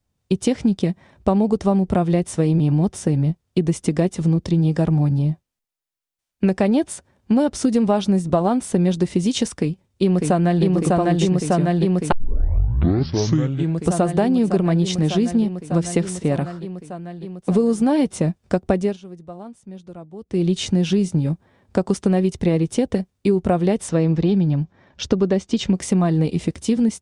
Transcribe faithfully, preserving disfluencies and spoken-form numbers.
И техники помогут вам управлять своими эмоциями и достигать внутренней гармонии. Наконец, мы обсудим важность баланса между физической и эмоциональной благополучностью по созданию гармоничной жизни во всех сферах. Вы узнаете, как поддерживать баланс между работой и личной жизнью, как установить приоритеты и управлять своим временем, чтобы достичь максимальной эффективности